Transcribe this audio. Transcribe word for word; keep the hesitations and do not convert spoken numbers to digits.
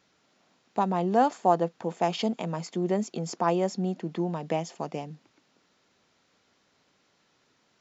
but my love for the profession and my students inspires me to do my best for them